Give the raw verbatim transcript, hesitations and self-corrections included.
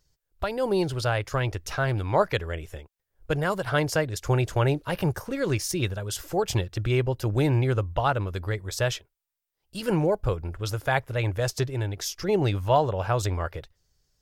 By no means was I trying to time the market or anything, but now that hindsight is twenty twenty, I can clearly see that I was fortunate to be able to win near the bottom of the Great Recession. Even more potent was the fact that I invested in an extremely volatile housing market.